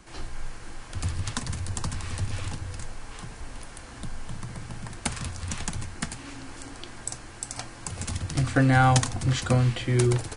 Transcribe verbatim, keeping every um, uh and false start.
And for now, I'm just going to